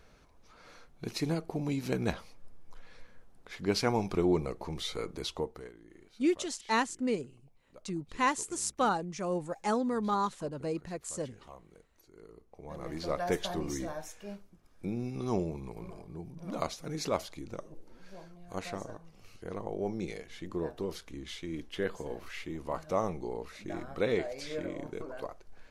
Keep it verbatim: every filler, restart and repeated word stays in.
Le ținea cum îi venea și găseam împreună cum să descoperi. You just asked me to pass the sponge over Elmer Moffat of Apex City. Cum analiza textul lui. Nu, nu, nu, nu. Da, Stanislavski, da. Așa, erau o mie, și Grotowski, și Cehov, și Vakhtangov, și Brecht, și de toate.